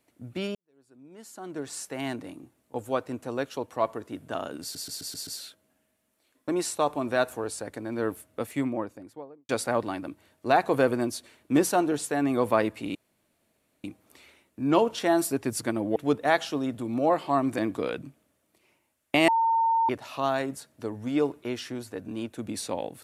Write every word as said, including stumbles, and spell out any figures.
B, there is a misunderstanding of what intellectual property does. Let me stop on that for a second, and there are a few more things. Well, let me just outline them. Lack of evidence, misunderstanding of I P, no chance that it's going to work, would actually do more harm than good, and it hides the real issues that need to be solved.